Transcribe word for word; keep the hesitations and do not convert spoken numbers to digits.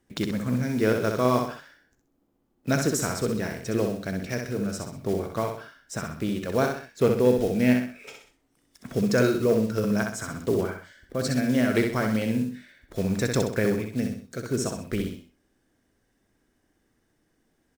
กิจมันค่อนข้างเยอะแล้วก็นักศึกษาส่วนใหญ่จะลงกันแค่เทอมละสองตัวก็สามปีแต่ว่าส่วนตัวผมเนี่ยผมจะลงเทอมละสามตัวเพราะฉะนั้นเนี่ย requirement ผมจะจบเร็วนิดนึงก็คือสองปี